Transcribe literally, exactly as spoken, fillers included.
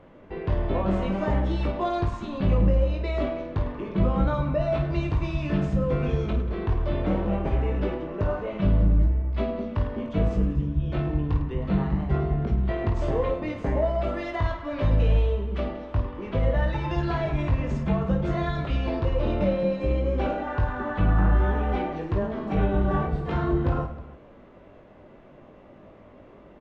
Cause if I keep on seeing you, baby, it's gonna make me feel so blue. And I need a little loving, you just leave me behind. So before it happens again, we better leave it like it is for the time being, baby. I need your loving.